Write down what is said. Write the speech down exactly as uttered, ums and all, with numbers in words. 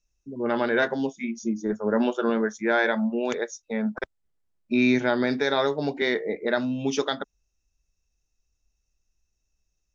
de una manera como si, si, si estuviéramos en la universidad, era muy exigente y realmente era algo como que eh, era muy chocante